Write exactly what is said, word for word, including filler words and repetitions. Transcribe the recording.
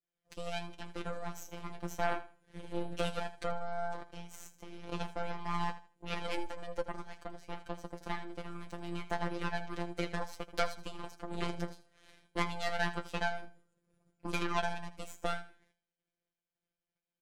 La niña de la cogieron, llegó a la pista.